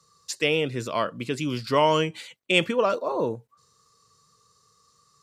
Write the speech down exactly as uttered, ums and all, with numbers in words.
stand his art because he was drawing and people were like, oh,